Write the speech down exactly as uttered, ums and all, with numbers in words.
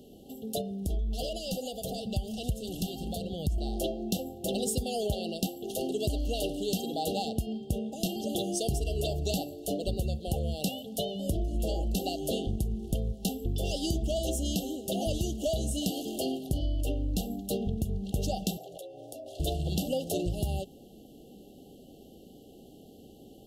I will never write down anything created by the Most High. And listen, marijuana, it was a plant created by God. Some say them love God, but them don't love marijuana. How could that be? Are you crazy? Are you crazy? Chuck, I'm floating high.